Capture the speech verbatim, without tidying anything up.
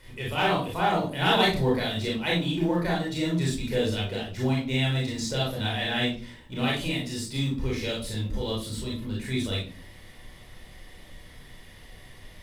If I don't, if I don't, and I like to work out in the gym. I need to work out in the gym just because I've got joint damage and stuff, and I, and I, you know, I can't just do push-ups and pull-ups and swing from the trees like.